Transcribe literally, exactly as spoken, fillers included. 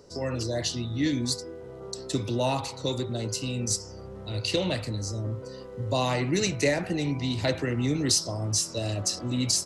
Chloroform is actually used to block COVID nineteen's uh, kill mechanism by really dampening the hyperimmune response that leads